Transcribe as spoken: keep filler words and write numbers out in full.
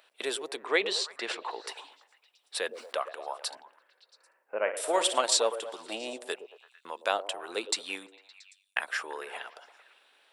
It is with the greatest difficulty, said Doctor Watson, that I force myself to believe that what I'm about to relate to you actually happened.